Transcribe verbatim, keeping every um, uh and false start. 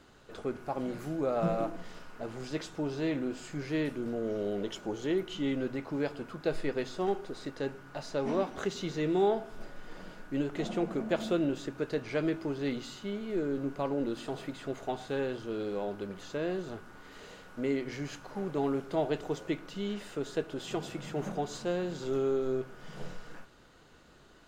Être parmi vous à, à vous exposer le sujet de mon exposé, qui est une découverte tout à fait récente, c'est à, à savoir précisément une question que personne ne s'est peut-être jamais posée ici. Nous parlons de science-fiction française en deux mille seize, mais jusqu'où dans le temps rétrospectif cette science-fiction française euh,